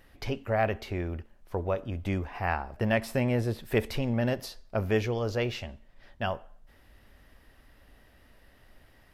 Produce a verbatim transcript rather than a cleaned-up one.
Take gratitude for what you do have. The next thing is, is fifteen minutes of visualization. Now,